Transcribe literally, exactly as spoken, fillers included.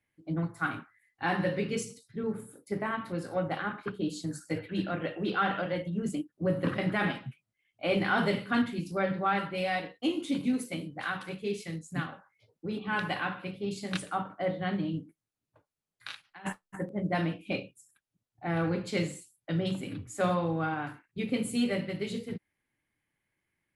in no time. And the biggest proof to that was all the applications that we are, we are already using with the pandemic. In other countries worldwide, they are introducing the applications now. We have the applications up and running as the pandemic hit, uh, which is amazing. So uh, you can see that the digital